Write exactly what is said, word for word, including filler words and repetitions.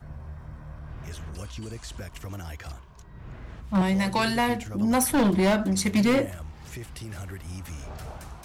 Aynen, goller nasıl oldu ya? İşte biri